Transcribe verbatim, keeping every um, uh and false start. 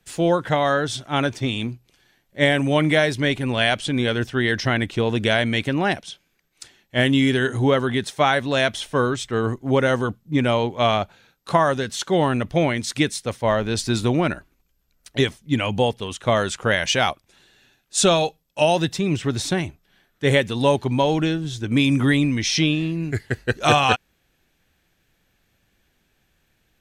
four cars on a team, and one guy's making laps, and the other three are trying to kill the guy making laps. And you either whoever gets five laps first, or whatever you know uh, car that's scoring the points gets the farthest is the winner. If you know both those cars crash out, so all the teams were the same. They had the locomotives, the Mean Green Machine. Uh,